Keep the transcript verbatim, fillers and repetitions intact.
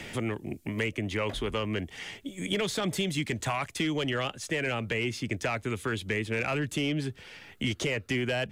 and making jokes with them. And you, you know, some teams you can talk to when you're standing on base. You can talk to the first baseman. Other teams, you can't do that.